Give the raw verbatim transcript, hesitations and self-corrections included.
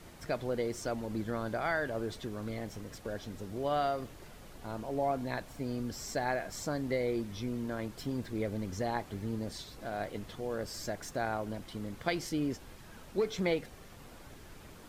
This couple of days, some will be drawn to art, others to romance and expressions of love. Um, along that theme, Saturday, Sunday, June nineteenth, we have an exact Venus uh, in Taurus, sextile Neptune in Pisces, which makes